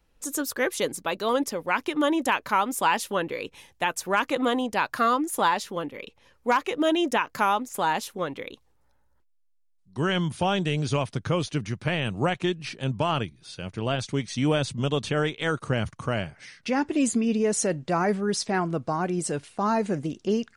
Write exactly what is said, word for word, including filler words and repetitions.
to subscriptions by going to rocketmoney.com slash Wondery. That's rocketmoney.com slash Wondery. rocketmoney.com slash Wondery. Grim findings off the coast of Japan, wreckage and bodies after last week's U S military aircraft crash. Japanese media said divers found the bodies of five of the eight